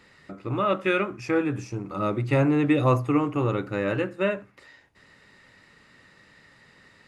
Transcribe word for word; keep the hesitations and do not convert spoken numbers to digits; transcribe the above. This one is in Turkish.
Aklıma atıyorum şöyle düşün abi, kendini bir astronot olarak hayal et ve